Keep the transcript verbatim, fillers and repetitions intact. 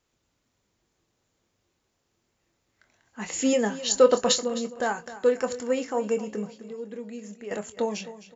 афина что то пошло не так только в твоих алгоритмах или у других сберов тоже